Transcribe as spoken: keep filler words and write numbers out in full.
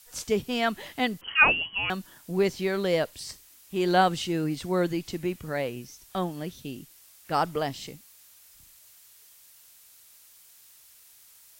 to him and praise him with your lips. He loves you. He's worthy to be praised. Only he. God bless you.